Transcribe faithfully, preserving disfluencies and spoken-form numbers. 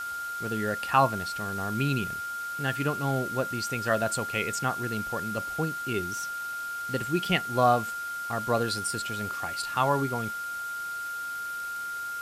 whether you're a Calvinist or an Arminian. Now, if you don't know what these things are, that's okay. It's not really important. The point is that if we can't love our brothers and sisters in Christ, how are we going